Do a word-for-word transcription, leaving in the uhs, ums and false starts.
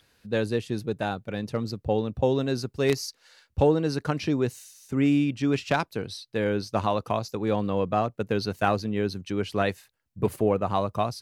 there's issues with that. But in terms of Poland, Poland is a place, Poland is a country with three Jewish chapters. There's the Holocaust that we all know about, but there's a thousand years of Jewish life before the Holocaust.